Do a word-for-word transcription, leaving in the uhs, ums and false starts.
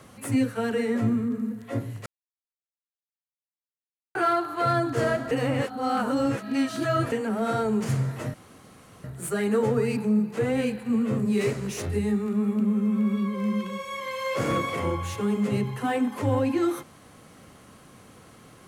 Tsiharim Ravanda de Bahut Nishoten Hand Seine Augen beten jeden Stimm Ich hab schon nicht kein Koyach